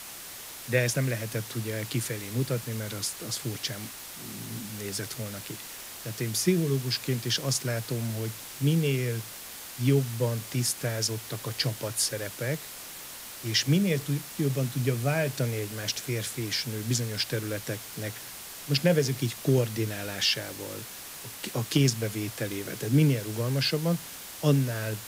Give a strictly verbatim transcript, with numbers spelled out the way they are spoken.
De ezt nem lehetett ugye kifelé mutatni, mert azt, az furcsán nézett volna ki. Tehát én pszichológusként is azt látom, hogy minél jobban tisztázottak a csapatszerepek, és minél jobban tudja váltani egymást férfi és nő bizonyos területeknek, most nevezzük így koordinálásával, a kézbevételével, tehát minél rugalmasabban, annál